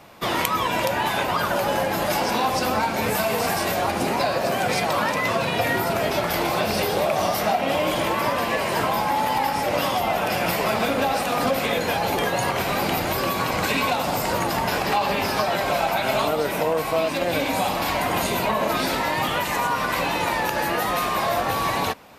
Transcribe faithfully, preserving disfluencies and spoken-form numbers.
Five minutes.